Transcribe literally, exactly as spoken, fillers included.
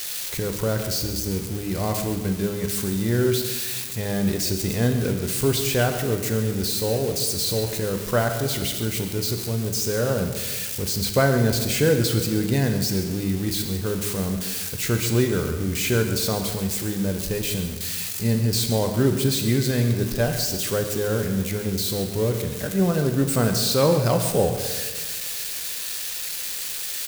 care practices that we offer. We've been doing it for years, and it's at the end of the first chapter of Journey of the Soul. It's the soul care practice or spiritual discipline that's there, and what's inspiring us to share this with you again is that we recently heard from a church leader who shared the Psalm twenty-three meditation in his small group, just using the text that's right there in the Journey of the Soul book, and everyone in the group found it so helpful.